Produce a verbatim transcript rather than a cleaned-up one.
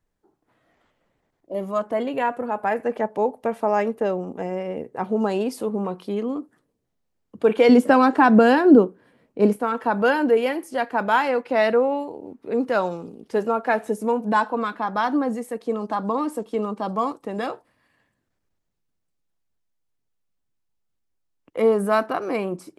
Eu vou até ligar pro rapaz daqui a pouco para falar, então, é, arruma isso, arruma aquilo, porque eles estão acabando, eles estão acabando, e antes de acabar, eu quero. Então, vocês não, aca- vocês vão dar como acabado, mas isso aqui não tá bom, isso aqui não tá bom, entendeu? Exatamente.